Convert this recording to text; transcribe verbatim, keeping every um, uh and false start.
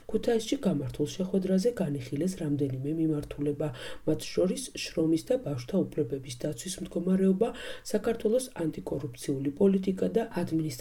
ქუთაისში გამართულ შეხვედრაზე განიხილეს რამდენიმე მიმართულება, მათ შორის შრომის და ბავშვთა უფლებების დაცვის მდგომარეობა, საქართველოს ანტიკორუფციული პოლიტიკა და ადმინისტრაციული